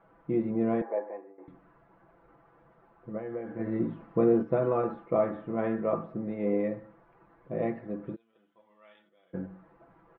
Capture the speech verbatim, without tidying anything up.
using your rainbow passage. The rainbow passage, when the sunlight strikes raindrops in the air, they act as a prism and form a rainbow.